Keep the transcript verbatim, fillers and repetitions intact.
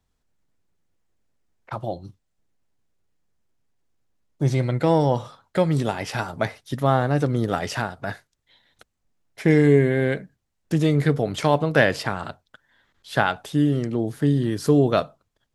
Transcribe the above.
ครับผมจริงๆมันก็ก็มีหลายฉากไปคิดว่าน่าจะมีหลายฉากนะคือจริงๆคือผมชอบตั้งแต่ฉากฉากที่ลูฟี่สู้กับ